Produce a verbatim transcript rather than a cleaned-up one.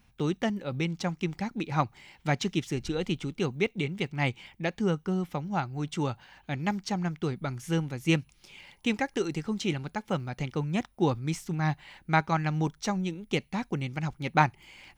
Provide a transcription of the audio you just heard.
tối tân ở bên trong kim các bị hỏng và chưa kịp sửa chữa thì chú Tiểu biết đến việc này đã thừa cơ phóng hỏa ngôi chùa năm trăm năm tuổi bằng rơm và diêm. Kim Các Tự thì không chỉ là một tác phẩm mà thành công nhất của Mitsuma mà còn là một trong những kiệt tác của nền văn học Nhật Bản.